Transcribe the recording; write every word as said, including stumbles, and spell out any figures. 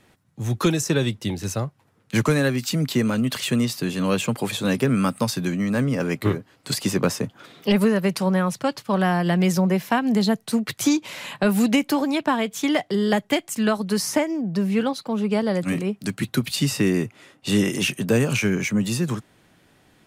Vous connaissez la victime, c'est ça ? Je connais la victime qui est ma nutritionniste. J'ai une relation professionnelle avec elle, mais maintenant c'est devenu une amie avec mmh. euh, tout ce qui s'est passé. Et vous avez tourné un spot pour la, la Maison des Femmes, déjà tout petit. Vous détourniez, paraît-il, la tête lors de scènes de violence conjugale à la oui. télé. Depuis tout petit, c'est... J'ai... D'ailleurs, je, je me disais...